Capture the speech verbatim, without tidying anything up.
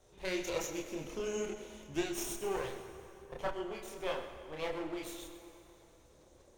page as we conclude this story. A couple of weeks ago, whenever we